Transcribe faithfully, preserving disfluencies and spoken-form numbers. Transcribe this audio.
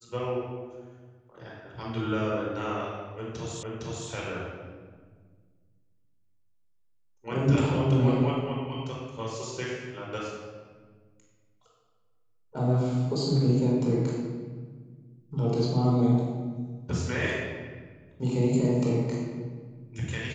بقى و- يعني الحمد لله بانها بقيت تخصص بقيت تخصص حلو يعني. وانت طيب الحمد وانت لله. وانت, وانت تخصصت ايه في الهندسة؟ أنا في قسم ميكانيكا إنتاج، لو تسمع عنه يعني. اسمها ايه؟ ميكانيكا إنتاج. ميكانيكا